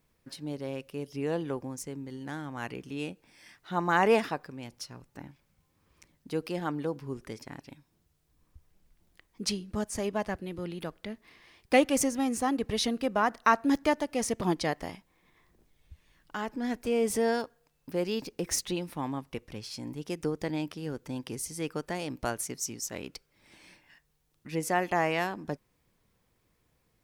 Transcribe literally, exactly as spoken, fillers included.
समाज में रह के रियल लोगों से मिलना हमारे लिए हमारे हक में अच्छा होता है, जो कि हम लोग भूलते जा रहे हैं। जी, बहुत सही बात आपने बोली डॉक्टर। कई केसेस में इंसान डिप्रेशन के बाद आत्महत्या तक कैसे पहुंच जाता है? आत्महत्या is a very extreme form of depression. देखिए, दो तरह के होते हैं केसेस। एक होता है इम्पल्सिव सुसाइड, रिजल्ट आया